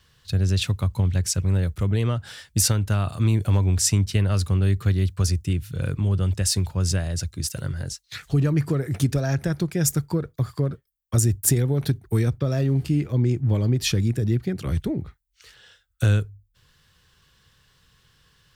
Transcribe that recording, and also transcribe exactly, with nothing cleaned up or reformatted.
Ez egy sokkal komplexebb, még nagyobb probléma, viszont a, mi a magunk szintjén azt gondoljuk, hogy egy pozitív módon teszünk hozzá ez a küzdelemhez. Hogy amikor kitaláltátok ezt, akkor, akkor az egy cél volt, hogy olyat találjunk ki, ami valamit segít egyébként rajtunk? Ö,